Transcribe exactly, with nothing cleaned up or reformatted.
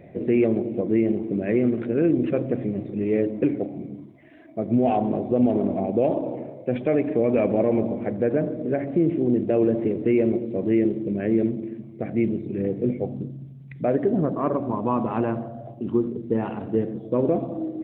أساسيا واقتصاديا واجتماعيا من خلال المشاركة في مسؤوليات الحكومة. مجموعة منظمة من الأعضاء تشترك في وضع برامج محددة لتحسين شؤون الدولة سياسيا واقتصاديا واجتماعيا وتحديد مسؤوليات الحكومة. بعد كده هنتعرف مع بعض على الجزء بتاع أهداف الثورة.